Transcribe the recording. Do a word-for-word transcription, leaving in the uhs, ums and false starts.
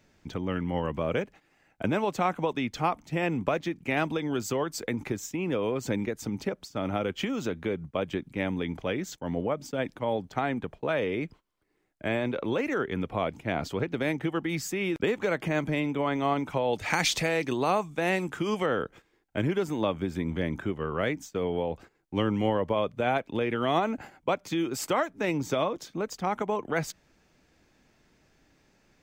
to learn more about it. And then we'll talk about the top ten budget gambling resorts and casinos and get some tips on how to choose a good budget gambling place from a website called Time to Play. And later in the podcast, we'll head to Vancouver, B C. They've got a campaign going on called hashtag Love Vancouver. And who doesn't love visiting Vancouver, right? So we'll learn more about that later on. But to start things out, let's talk about rescue.